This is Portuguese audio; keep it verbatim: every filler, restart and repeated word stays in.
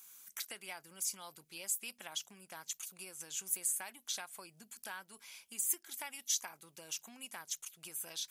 Secretariado Nacional do P S D para as Comunidades Portuguesas, José Cesário, que já foi deputado e secretário de Estado das Comunidades Portuguesas.